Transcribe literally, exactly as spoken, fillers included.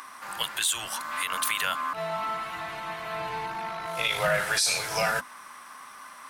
und Besuch hin und wieder. Anywhere I've recently learned.